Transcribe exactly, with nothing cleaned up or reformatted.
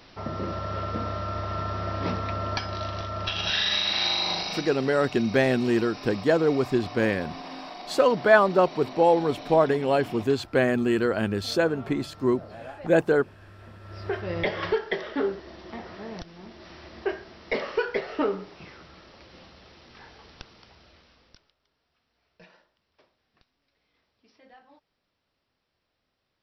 African-American band leader together with his band. So bound up with Baltimore's partying life with this band leader and his seven-piece group that they're